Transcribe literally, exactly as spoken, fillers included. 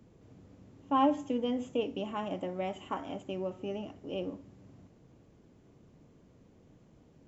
five students stayed behind at the rest hut as they were feeling ill